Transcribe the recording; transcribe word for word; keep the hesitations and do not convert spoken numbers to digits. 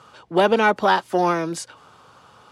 webinar platforms,